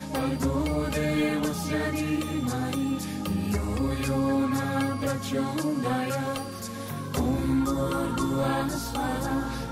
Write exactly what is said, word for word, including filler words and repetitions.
Umur gua